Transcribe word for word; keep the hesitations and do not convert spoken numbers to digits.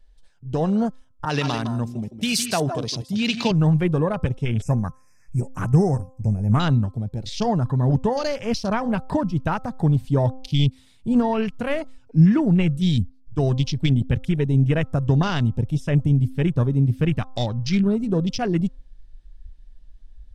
Don Alemanno, fumettista, autore satirico, non vedo l'ora perché, insomma, io adoro Don Alemanno come persona, come autore, e sarà una cogitata con i fiocchi. Inoltre, lunedì dodici, quindi per chi vede in diretta domani, per chi sente in differita o vede in differita oggi, lunedì dodici alle